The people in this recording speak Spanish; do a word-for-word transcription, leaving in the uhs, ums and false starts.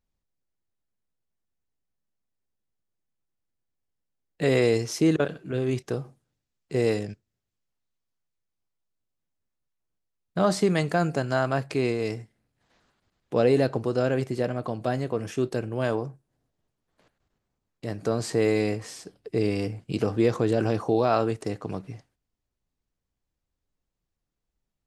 Eh, sí, lo, lo he visto. Eh, no, sí, me encantan, nada más que por ahí la computadora, viste, ya no me acompaña con un shooter nuevo. Y entonces, eh, y los viejos ya los he jugado, viste, es como que...